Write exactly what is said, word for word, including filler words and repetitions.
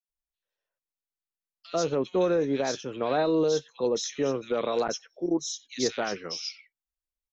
És autora de diverses novel·les, col·leccions de relats curts i assajos.